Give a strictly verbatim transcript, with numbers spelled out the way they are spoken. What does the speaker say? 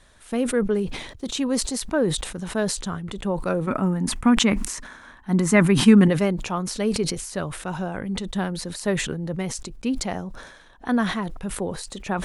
favourably that she was disposed for the first time to talk over Owen's projects, and as every human event translated itself for her into terms of social and domestic detail, Anna had perforce to travel